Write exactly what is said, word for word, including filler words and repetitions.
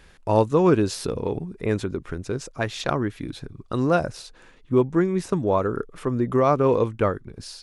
"Although it is so," answered the princess, "I shall refuse him, unless you will bring me some water from the grotto of darkness."